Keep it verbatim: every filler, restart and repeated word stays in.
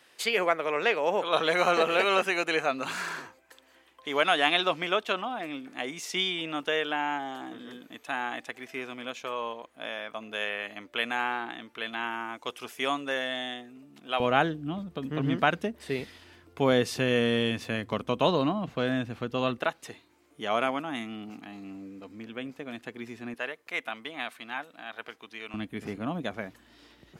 Sigue jugando con los Legos, ojo. Los Legos, los Legos los sigo utilizando. Y bueno, ya en el dos mil ocho, ¿no? En, ahí sí noté la, esta, esta crisis de dos mil ocho, eh, donde en plena en plena construcción de laboral, ¿no? Por, por uh-huh. mi parte, sí. pues eh, se cortó todo, ¿no? Fue, se fue todo al traste. Y ahora, bueno, en, en dos mil veinte, con esta crisis sanitaria, que también al final ha repercutido en una crisis económica. O sea,